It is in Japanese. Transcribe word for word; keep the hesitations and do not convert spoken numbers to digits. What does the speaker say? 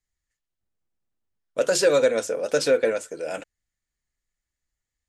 私はわかりますよ。私はわかりますけど、あの、